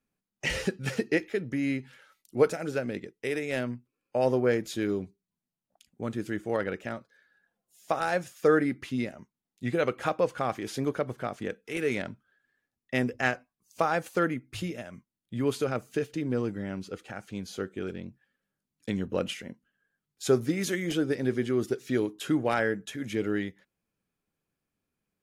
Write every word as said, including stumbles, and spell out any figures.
it could be, what time does that make it? eight a.m. all the way to one, two, three, four. I got to count. five thirty p.m. You could have a cup of coffee, a single cup of coffee at eight a.m. And at five thirty p.m., you will still have fifty milligrams of caffeine circulating in your bloodstream. So these are usually the individuals that feel too wired, too jittery.